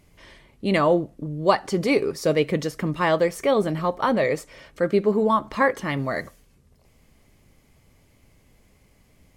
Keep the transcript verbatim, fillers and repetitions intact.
you know, what to do so they could just compile their skills and help others. For people who want part-time work,